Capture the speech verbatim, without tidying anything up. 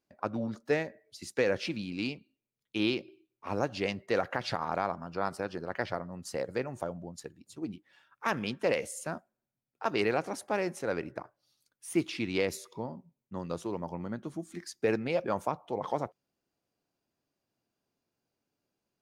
adulte, si spera civili, e alla gente la caciara, la maggioranza della gente la caciara non serve e non fai un buon servizio. Quindi a me interessa avere la trasparenza e la verità. Se ci riesco, non da solo ma col movimento Fuflix, per me abbiamo fatto la cosa